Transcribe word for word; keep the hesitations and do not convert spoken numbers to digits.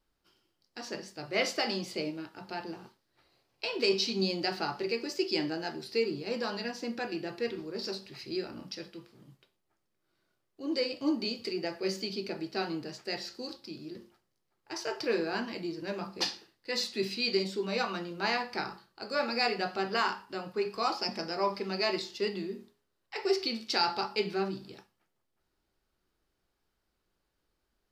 A sta besta lì insieme a parlare. E invece niente da fare, perché questi qui andano all'osteria e le donne erano sempre lì da per loro e si stufivano a un certo punto. Un dì, un dì tre da questi che abitano in ster scurtile, a sta trovano e dicono, eh, ma che, che stufide, insomma, io non mai a ca, agora magari da parlare da un quei cosa, anche da roba che magari succede, e questo il ciapa e va via.